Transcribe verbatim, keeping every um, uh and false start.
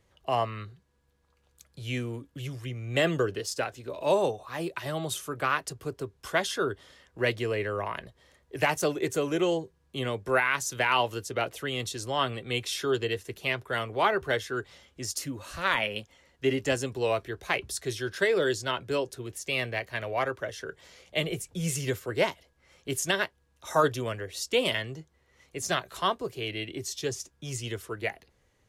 um, you you remember this stuff. You go, oh, I, I almost forgot to put the pressure regulator on. That's a it's a little, you know, brass valve that's about three inches long that makes sure that if the campground water pressure is too high, that it doesn't blow up your pipes, because your trailer is not built to withstand that kind of water pressure. And it's easy to forget. It's not hard to understand. It's not complicated. It's just easy to forget.